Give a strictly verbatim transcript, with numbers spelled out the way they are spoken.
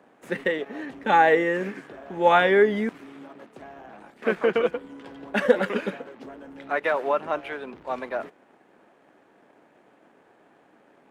Say, Kyan, why are you? I got one hundred and, well, I got